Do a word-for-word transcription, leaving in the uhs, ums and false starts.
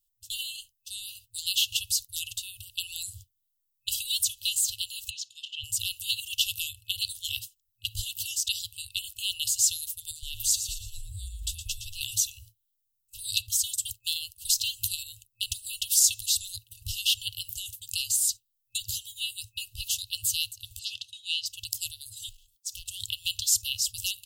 play the relationships of gratitude, and more. If you answered yes to any of these questions, I invite you to check out Edit Your Life, a podcast to help you edit the unnecessary from your life so you have more room to enjoy the awesome. Through episodes with me, Christine Koo, and a range of super smart, compassionate, and thoughtful guests, you'll come away with big picture insights and practical ways to declutter your home, schedule, and mental space without